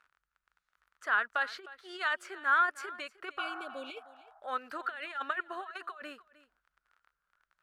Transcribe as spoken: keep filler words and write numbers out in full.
চারপাশে কি আছে না আছে দেখতে পাই না বলে অন্ধকারে আমার ভয় করে।